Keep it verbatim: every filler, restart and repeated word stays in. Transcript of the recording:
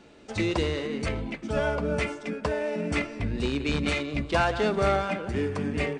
Today, today, living in Georgia world.